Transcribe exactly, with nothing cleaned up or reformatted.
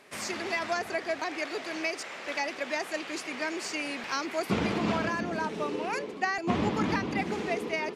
Și dumneavoastră că am pierdut un meci pe care trebuia să-l câștigăm și am fost un pic cu moralul la pământ, dar mă bucur că am trecut peste ea.